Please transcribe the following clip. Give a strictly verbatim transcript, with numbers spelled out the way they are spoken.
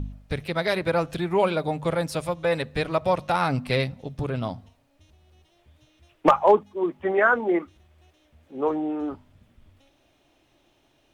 perché magari per altri ruoli la concorrenza fa bene, per la porta anche, oppure no? Ma ultimi anni non,